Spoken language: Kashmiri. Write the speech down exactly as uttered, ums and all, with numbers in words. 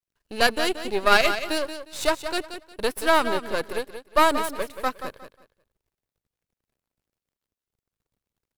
لدٲخۍ رِوایت تہٕ شفقت رژھراونہٕ خٲطرٕ پانس پٮ۪ٹھ فخر۔